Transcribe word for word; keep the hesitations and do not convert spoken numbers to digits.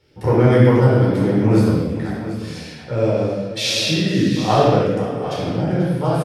Problemă importantă pentru noi mulți domnică. Uh, și Albert, cel mare, va